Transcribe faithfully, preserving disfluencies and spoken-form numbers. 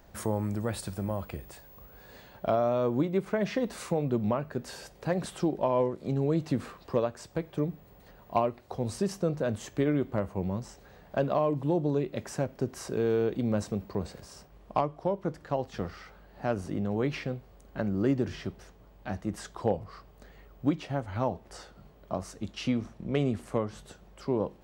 from the rest of the market? Uh, we differentiate from the market thanks to our innovative product spectrum, our consistent and superior performance, and our globally accepted uh, investment process. Our corporate culture has innovation and leadership at its core, which have helped us achieve many firsts throughout